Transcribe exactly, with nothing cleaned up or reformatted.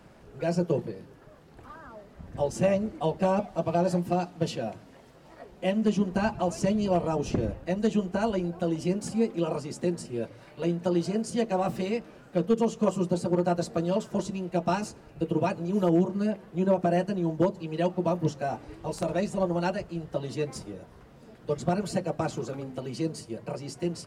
gas a tope. El seny, el cap, a vegades em fa baixar. Hem de juntar el seny i la rauxa, hem de juntar la intel·ligència i la resistència, la intel·ligència que va fer que tots els cossos de seguretat espanyols fossin incapaços de trobar ni una urna, ni una papereta, ni un vot, i mireu que ho van buscar, els serveis de l'anomenada intel·ligència. Doncs vàrem ser capaços amb intel·ligència, resistència